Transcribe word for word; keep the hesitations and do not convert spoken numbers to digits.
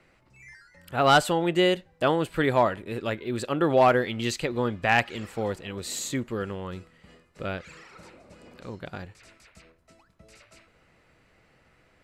That last one we did, that one was pretty hard. It, like, it was underwater, and you just kept going back and forth, and it was super annoying. But, oh god.